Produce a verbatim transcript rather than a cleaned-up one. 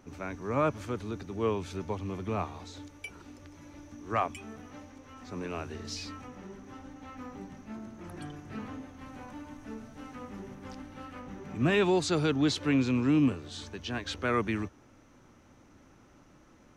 In fact, I prefer to look at the world through the bottom of a glass. Rum. Something like this. You may have also heard whisperings and rumors that Jack Sparrow be